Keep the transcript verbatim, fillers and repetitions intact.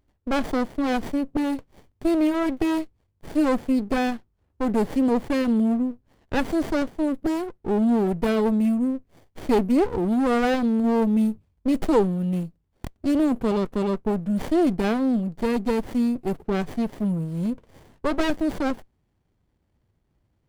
bá sọ fún asín pé kí ni ó dé tí o fi da odò tí mo fẹ́ mu rú, asín sọ fún un pé òun ò da omi rú, ṣèbí òun rọra mu omi ní tòun ni. Inú tọ̀lọ̀tọ̀lọ̀ kò dùn sí ìdáhùn jẹ́jẹ́ tí epo asín fún yìí. Ó bá tún sọ